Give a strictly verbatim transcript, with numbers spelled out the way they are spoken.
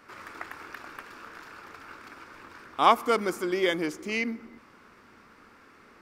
After Mister Lee and his team